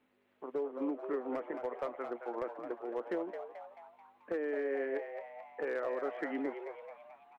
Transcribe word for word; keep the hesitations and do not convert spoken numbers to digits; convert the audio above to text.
os dous núcleos máis importantes de población, de población e, e agora seguimos